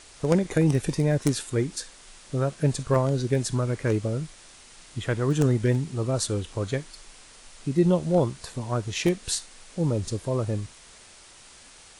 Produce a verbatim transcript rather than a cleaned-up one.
But when it came to fitting out his fleet, with that enterprise against Maracaibo, which had originally been Levasseur's project, he did not want for either ships or men to follow him.